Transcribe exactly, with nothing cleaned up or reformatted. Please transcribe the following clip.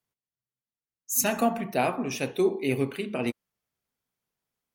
Cinq ans plus tard, le château est repris par les